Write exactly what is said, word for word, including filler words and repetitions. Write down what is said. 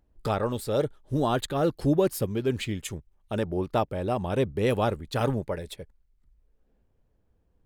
કારણોસર, હું આજકાલ ખૂબ જ સંવેદનશીલ છું અને બોલતા પહેલા મારે બે વાર વિચારવું પડે છે.